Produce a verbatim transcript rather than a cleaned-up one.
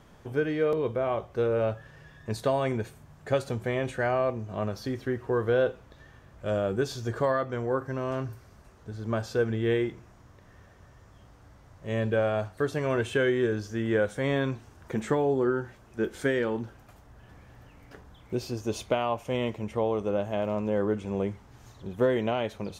Video about uh, installing the custom fan shroud on a C three Corvette. Uh, this is the car I've been working on. This is my seventy-eight, and uh, first thing I want to show you is the uh, fan controller that failed. This is the S P A L fan controller that I had on there originally. It was very nice when it